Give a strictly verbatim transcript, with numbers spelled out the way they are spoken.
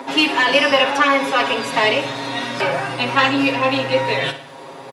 Keep a little bit of time so I can study. And how do you how do you get there?